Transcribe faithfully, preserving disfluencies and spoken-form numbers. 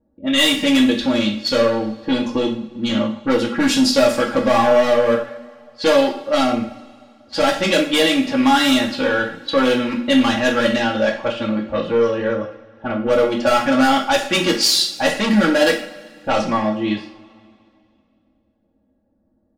and anything in between. So to include, you know, Rosicrucian stuff or Kabbalah, or so. Um, so I think I'm getting to my answer sort of in, in my head right now to that question that we posed earlier. Like, kind of, what are we talking about? I think it's. I think Hermetic cosmology is